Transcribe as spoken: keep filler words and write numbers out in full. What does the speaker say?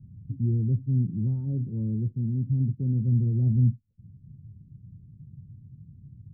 If you're listening live or listening anytime before November eleventh,